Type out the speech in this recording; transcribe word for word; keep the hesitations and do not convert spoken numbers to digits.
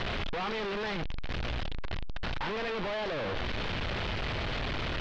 സ്വാമി നിന്നെ അങ്ങനെ പോയാലോ?